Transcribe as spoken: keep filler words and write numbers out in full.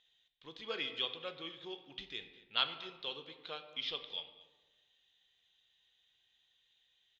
প্রতিবারই যতটা দৈর্ঘ্য উঠিতেন নামিতেন তদপেক্ষা ঈষৎ কম।